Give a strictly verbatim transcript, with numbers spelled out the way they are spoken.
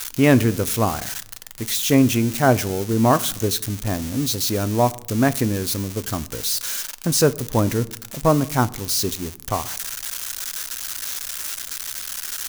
He entered the flyer, exchanging casual remarks with his companions as he unlocked the mechanism of the compass and set the pointer upon the capital city of Tarth.